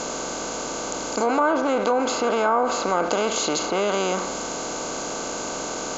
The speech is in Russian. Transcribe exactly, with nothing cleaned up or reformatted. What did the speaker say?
бумажный дом сериал смотреть все серии